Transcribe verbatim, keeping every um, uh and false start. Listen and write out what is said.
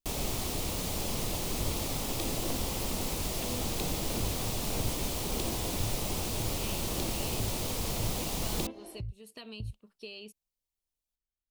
Justamente porque isso